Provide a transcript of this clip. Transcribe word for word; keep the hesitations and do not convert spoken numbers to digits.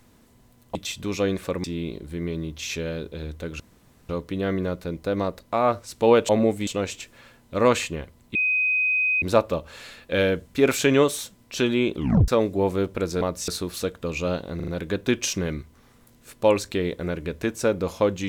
dużo informacji, wymienić się także opiniami na ten temat, a społeczność rośnie. I za to pierwszy news, czyli są głowy prezentacji w sektorze energetycznym. W polskiej energetyce dochodzi